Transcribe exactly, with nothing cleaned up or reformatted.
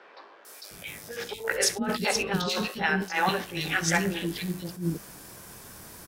This book is worth getting out, and I honestly can't recommend it.